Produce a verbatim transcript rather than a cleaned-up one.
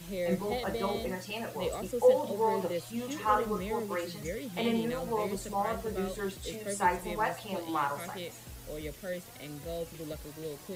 in both adult entertainment worlds. The old world of huge Hollywood corporations, and a new world of smaller producers, tube sites, and webcam model sites. Or your purse and go to do like a little quick